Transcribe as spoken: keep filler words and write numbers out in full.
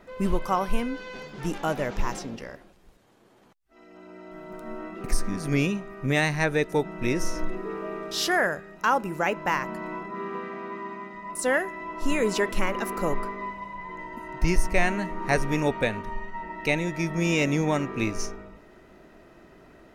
We will call him the other passenger. Excuse me, may I have a Coke, please? Sure, I'll be right back. Sir, here is your can of Coke. This can has been opened. Can you give me a new one, please?